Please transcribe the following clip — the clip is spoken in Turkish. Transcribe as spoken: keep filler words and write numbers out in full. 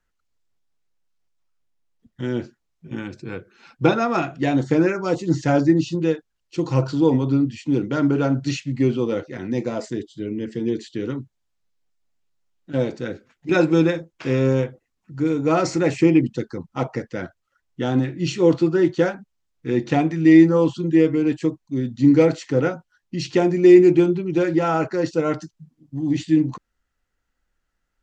Evet, evet, evet. Ben ama yani Fenerbahçe'nin serzenişinde çok haksız olmadığını düşünüyorum. Ben böyle hani dış bir göz olarak yani ne Galatasaray'ı tutuyorum ne Fener'i tutuyorum. Evet, evet. Biraz böyle e, G- Galatasaray şöyle bir takım hakikaten. Yani iş ortadayken e, kendi lehine olsun diye böyle çok e, cingar çıkaran, iş kendi lehine döndü mü de ya arkadaşlar artık bu işin